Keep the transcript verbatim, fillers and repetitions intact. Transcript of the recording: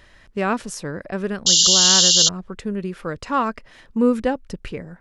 The officer, evidently glad of an opportunity for a talk, moved up to Pierre.